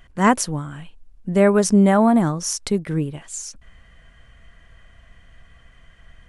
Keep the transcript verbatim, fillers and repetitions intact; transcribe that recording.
That's why there was no one else to greet us.